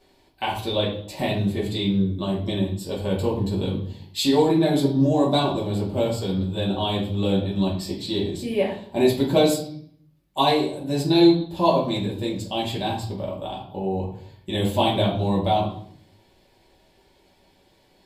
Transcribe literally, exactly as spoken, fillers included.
after like ten, fifteen like minutes of her talking to them, she already knows more about them as a person than I've learned in like six years. Yeah. And it's because I there's no part of me that thinks I should ask about that or, you know, find out more about